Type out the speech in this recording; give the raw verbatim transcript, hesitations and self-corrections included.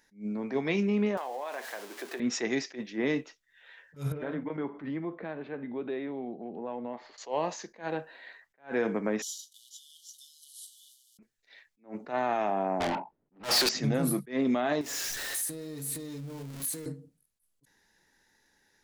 Não deu nem, nem meia hora, cara, do que eu encerrei o expediente. Uhum. Já ligou meu primo, cara, já ligou daí o, o, lá o nosso sócio, cara. Caramba, mas não tá raciocinando bem mais. Você, você, não, você...